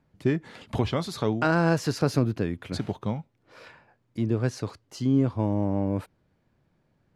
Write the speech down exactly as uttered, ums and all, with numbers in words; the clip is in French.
Le prochain, ce sera où ? Ah, ce sera sans doute à Uccle. C'est pour quand ? Il devrait sortir en